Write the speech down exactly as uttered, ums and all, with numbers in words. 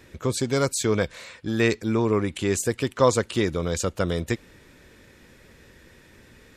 in considerazione le loro richieste. Che cosa chiedono esattamente?